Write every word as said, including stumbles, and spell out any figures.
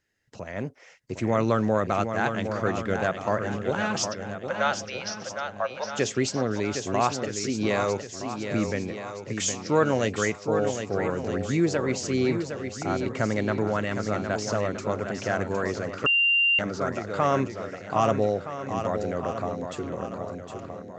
plan. If you want to learn more about that, I encourage you to go to that part. And last but not least, our book just recently released, Lost at C E O. We've been extraordinarily grateful for the reviews that we received, uh, becoming a number one Amazon bestseller in twelve different categories. I encourage Amazon dot com, Audible, and Barnes and Noble dot com to learn more.